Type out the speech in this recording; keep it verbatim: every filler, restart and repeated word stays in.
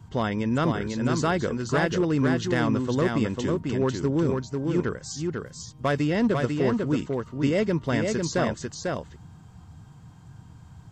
Multiplying in numbers, and the zygote gradually moves down the fallopian tube towards the womb, uterus. By the end of the fourth week, the egg implants itself